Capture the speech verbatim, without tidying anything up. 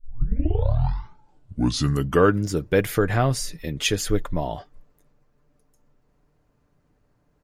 was in the gardens of Bedford House in Chiswick Mall.